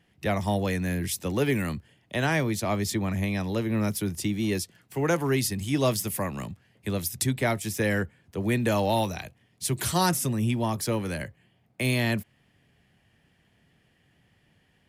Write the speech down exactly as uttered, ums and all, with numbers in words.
down a hallway, and there's the living room. And I always obviously want to hang out in the living room. That's where the T V is. For whatever reason, he loves the front room. He loves the two couches there, the window, all that. So constantly he walks over there. And